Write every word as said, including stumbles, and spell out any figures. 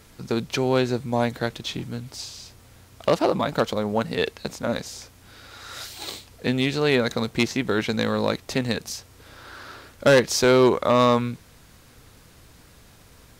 The joys of Minecraft achievements. I love how the Minecart's only one hit. That's nice. And usually, like on the P C version, they were like ten hits. Alright, so, um...